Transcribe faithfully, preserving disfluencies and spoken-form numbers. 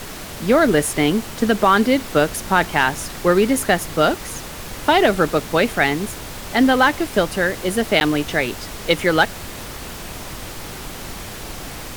You're listening to the Bonded Books podcast, where we discuss books, fight over book boyfriends, and the lack of filter is a family trait. If you're lucky.